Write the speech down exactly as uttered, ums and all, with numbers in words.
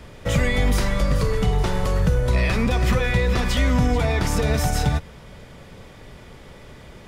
Dreams, and I pray that you exist.